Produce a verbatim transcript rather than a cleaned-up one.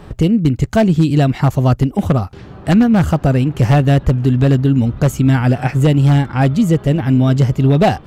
بانتقاله إلى محافظات أخرى. أمام خطر كهذا تبدو البلد المنقسمة على أحزانها عاجزة عن مواجهة الوباء،